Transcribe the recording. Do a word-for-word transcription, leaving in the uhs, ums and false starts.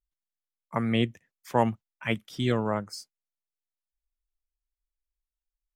are made from IKEA rugs.